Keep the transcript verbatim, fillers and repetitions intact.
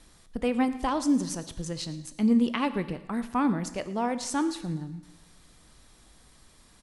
But they rent thousands of such positions, and in the aggregate, our farmers get large sums from them.